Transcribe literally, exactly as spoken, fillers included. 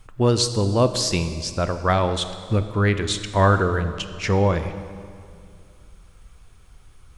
was the love scenes that aroused the greatest ardor and joy.